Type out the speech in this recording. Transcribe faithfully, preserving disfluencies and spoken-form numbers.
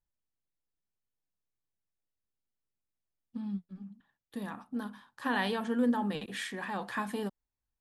嗯，对啊，那看来要是论到美食还有咖啡的。